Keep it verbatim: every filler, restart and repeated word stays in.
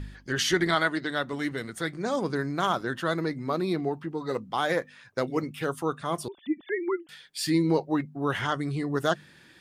they're shitting on everything I believe in. It's like, no, they're not. They're trying to make money and more people are going to buy it that wouldn't care for a console. Seeing what we're having here with that.